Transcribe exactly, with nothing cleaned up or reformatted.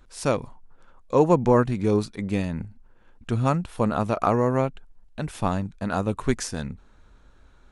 So, overboard he goes again, to hunt for another Ararat and find another quicksand.